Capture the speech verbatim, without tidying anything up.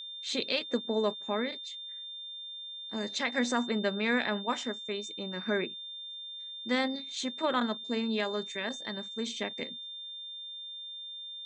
She ate the bowl of porridge, uh, checked herself in the mirror, and washed her face in a hurry. Then she put on a plain yellow dress and a fleece jacket.